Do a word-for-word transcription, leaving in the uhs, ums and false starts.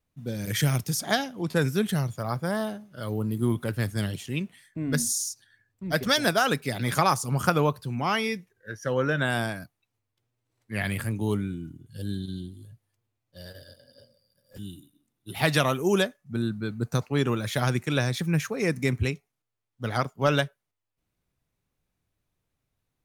بشهر تسعة وتنزل شهر ثلاثة أو إني يقولك ألفين واثنين وعشرين. مم. بس أتمنى ذلك يعني خلاص هم خذوا وقتهم وايد سووا لنا يعني خلينا نقول الحجرة الأولى بالتطوير والأشياء هذه كلها. شفنا شوية جيم بلاي بالعرض ولا